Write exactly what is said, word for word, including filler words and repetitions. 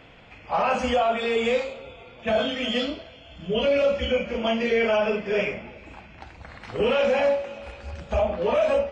ஆசியாவிலேயே கல்வியில் முதலிடத்தில் இருக்கும் மண்ணிலே நான் இருக்கிறேன். உலக உலக